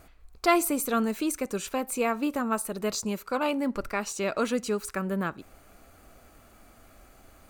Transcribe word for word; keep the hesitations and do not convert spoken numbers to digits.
Cześć, z tej strony Fiske, tu Szwecja. Witam Was serdecznie w kolejnym podcaście o życiu w Skandynawii.